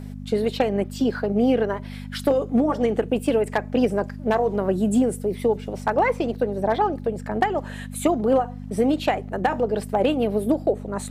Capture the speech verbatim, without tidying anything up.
чрезвычайно тихо, мирно, что можно интерпретировать как признак народного единства и всеобщего согласия. Никто не возражал, никто не скандалил. Все было замечательно. Да, благорастворение воздухов у нас